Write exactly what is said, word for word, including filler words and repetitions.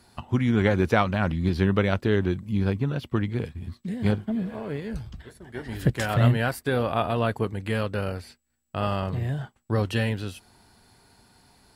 Who do you look at that's out now? Do you, is there anybody out there that you like, you know, that's pretty good? Yeah. Got, I mean, oh, yeah. There's some good music out. Fan. I mean, I still, I, I like what Miguel does. Um, yeah. Ro James is